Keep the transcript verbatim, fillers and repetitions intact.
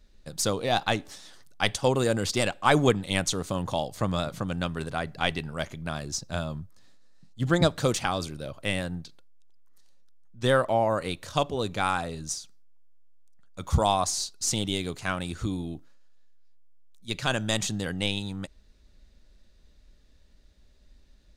So yeah, I I totally understand it. I wouldn't answer a phone call from a from a number that I I didn't recognize. Um, you bring up Coach Hauser though, and there are a couple of guys across San Diego County who you kind of mentioned their name.